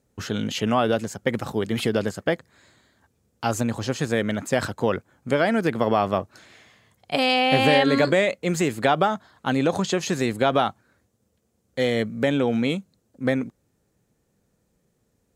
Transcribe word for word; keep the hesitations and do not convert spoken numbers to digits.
שנועה יודעת לספק, ואנחנו יודעים שהיא יודעת לספק, אז אני חושב שזה מנצח הכל. וראינו את זה כבר בעבר. ולגבי, אם זה יפגע בה, אני לא חושב שזה יפגע בה בינלאומי, בין...